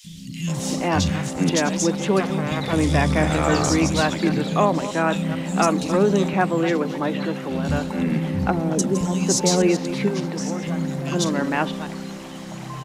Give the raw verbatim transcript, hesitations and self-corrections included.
Ask Jeff with Choice coming back after the three glass pieces. Oh my God. Um, Rosencavalier with Maestro Soletta. Uh, we have Sibelius two, Divorce on our master.